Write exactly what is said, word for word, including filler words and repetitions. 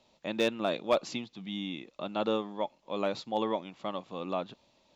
and then like what seems to be another rock or like a smaller rock in front of a large